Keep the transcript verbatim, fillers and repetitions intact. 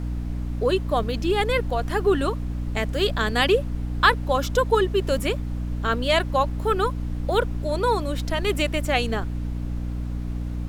ওই কমেডিয়ানের কথাগুলো এতই আনাড়ি আর কষ্টকল্পিত যে আমি আর কক্ষনো ওর কোনও অনুষ্ঠানে যেতে চাই না।